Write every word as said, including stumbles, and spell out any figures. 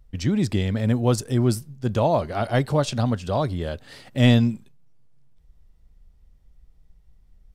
Judy's game, and it was it was the dog. I, I questioned how much dog he had, and